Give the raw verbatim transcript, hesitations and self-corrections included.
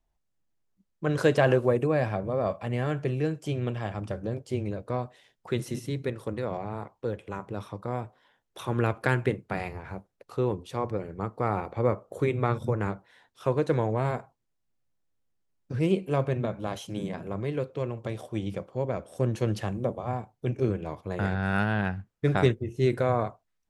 มันเคยจารึกไว้ด้วยอะครับว่าแบบอันเนี้ยมันเป็นเรื่องจริงมันถ่ายทำจากเรื่องจริงแล้วก็ควีนซิซี่เป็นคนที่แบบว่าเปิดรับแล้วเขาก็พร้อมรับการเปลี่ยนแปลงอะครับคือผมชอบแบบนั้นมากกว่าเพราะแบบควีนบางคนนะครับเขาก็จะมองว่า เฮ้ยเราเป็นแบบราชินีอ่ะเราไม่ลดตัวลงไปคุยกับพวกแบบคนชนชั้นแบบว่าอื่นๆหรอกอะไรอ่เงี้ยาซึ่งควีครับนซิซี่ก็